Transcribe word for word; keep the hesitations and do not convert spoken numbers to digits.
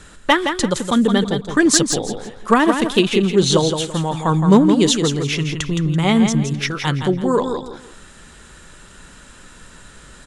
Back to the fundamental principle, gratification results from a harmonious relation between man's nature and the world.